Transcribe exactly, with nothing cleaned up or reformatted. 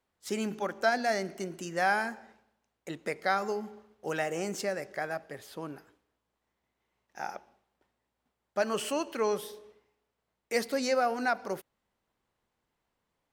sin importar la identidad, el pecado o la herencia de cada persona. Uh, para nosotros, esto lleva a una profundidad.